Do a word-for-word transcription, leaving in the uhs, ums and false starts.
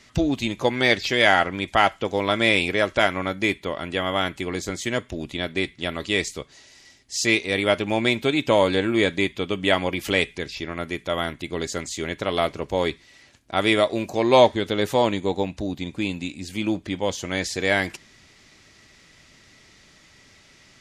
Putin, commercio e armi, patto con la M E I. In realtà non ha detto andiamo avanti con le sanzioni a Putin, ha detto, gli hanno chiesto se è arrivato il momento di togliere, lui ha detto dobbiamo rifletterci, non ha detto avanti con le sanzioni. Tra l'altro poi aveva un colloquio telefonico con Putin, quindi i sviluppi possono essere anche